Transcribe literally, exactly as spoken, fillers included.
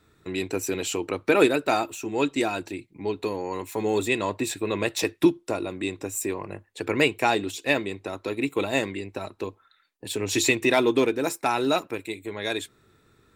Ambientazione sopra. Però in realtà su molti altri, molto famosi e noti, secondo me c'è tutta l'ambientazione. Cioè per me in Kailus è ambientato, Agricola è ambientato. Adesso non si sentirà l'odore della stalla, perché che magari